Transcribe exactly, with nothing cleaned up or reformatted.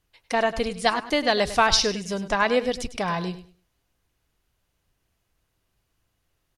caratterizzate dalle fasce orizzontali e verticali.